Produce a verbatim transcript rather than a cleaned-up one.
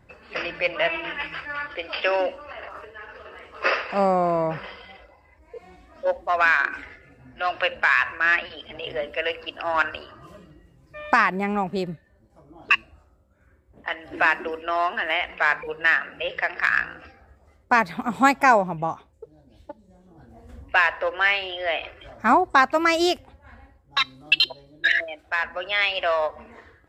อันนี้เป็นอันเป็นโจ๊กโอ้โจ๊กเพราะว่าน้องไปปาดมาอีกอันนี้เอิญก็เลยกินอ่อนอีกปาดยังน้องพิมพ์อันปาดดูดน้องอันนี้ปาดดูดน้ำเด็กข้างๆปาดห้อยเก่าค่ะบ่ปาดตัวไม้เอ้ยเอ้าปาดตัวไม้อีกปาดบ่ใหญ่ดอก